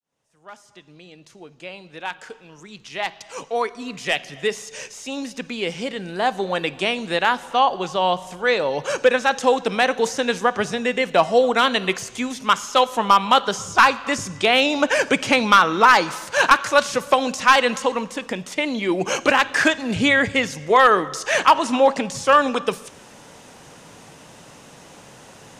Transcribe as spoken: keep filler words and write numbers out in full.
Thrusted me into a game that I couldn't reject or eject. This seems to be a hidden level in a game that I thought was all thrill. But as I told the medical center's representative to hold on and excuse myself from my mother's sight, this game became my life. I clutched the phone tight and told him to continue, but I couldn't hear his words. I was more concerned with the